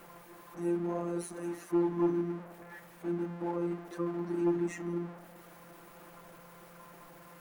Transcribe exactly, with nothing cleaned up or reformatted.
There was a full moon, and the boy told the Englishman,